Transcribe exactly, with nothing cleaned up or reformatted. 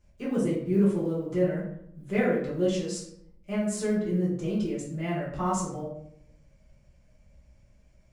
It was a beautiful little dinner, very delicious, and served in the daintiest manner possible.